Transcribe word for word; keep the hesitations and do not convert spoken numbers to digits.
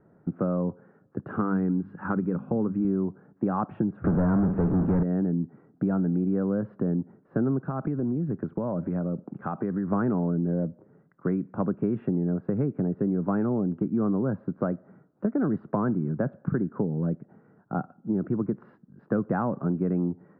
info, the times, how to get a hold of you, the options for them if they can get in and be on the media list, and send them a copy of the music as well. If you have a copy of your vinyl and they're a great publication, you know, say, hey, can I send you a vinyl and get you on the list? It's like, they're going to respond to you. That's pretty cool. Like, uh, you know, people get stoked out on getting